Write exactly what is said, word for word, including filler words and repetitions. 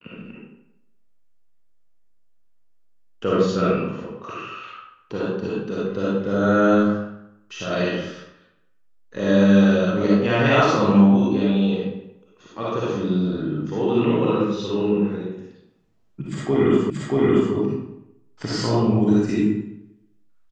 مم. طب استنى افكر. تا تا تا تا تا. مش عارف. آه يعني هي اصلا موجود يعني اكتر في ال... في اوضه النوم ولا في الصالون والحاجات دي؟ في كل في كل في الأوضة. في الصالون موجودة كتير.